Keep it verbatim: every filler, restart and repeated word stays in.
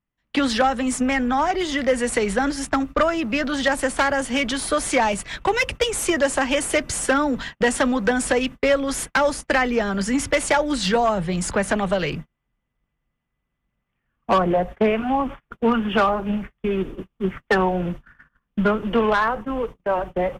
que os jovens menores de dezesseis anos estão proibidos de acessar as redes sociais. Como é que tem sido essa recepção dessa mudança aí pelos australianos, em especial os jovens, com essa nova lei? Olha, temos os jovens que estão do, do lado do, de,